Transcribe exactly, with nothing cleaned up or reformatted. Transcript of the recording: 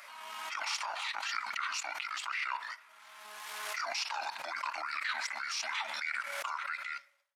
Я устал, что все люди жестоки и беспощадны. Я устал от боли, которую я чувствую и слышу в мире каждый день.